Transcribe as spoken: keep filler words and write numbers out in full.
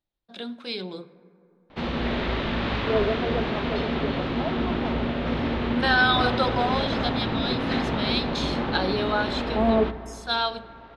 Tranquilo. E aí, vai fazer alguma coisa no Dia das Mães ou não? Não, eu tô longe da minha mãe, infelizmente. Aí eu acho que eu vou Ai. passar o